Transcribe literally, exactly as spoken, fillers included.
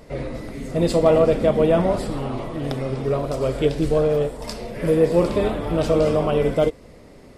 En esos valores que apoyamos y, y nos vinculamos a cualquier tipo de, de deporte, no solo en lo mayoritario.